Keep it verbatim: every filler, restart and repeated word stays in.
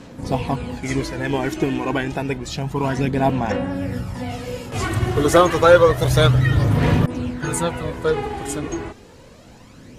صحة خير وسلامة، وعرفت من المرابع ان انت عندك بلايستيشن فور وعايز اجي العب معاك. كل سنة وانت طيب يا دكتور سامح. كل سنة وانت طيب يا دكتور سامح.